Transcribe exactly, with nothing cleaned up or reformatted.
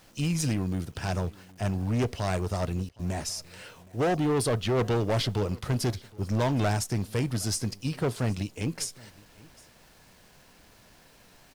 Easily remove the panel and reapply without a neat mess. Wall murals are durable, washable and printed with long-lasting, fade-resistant, eco-friendly inks.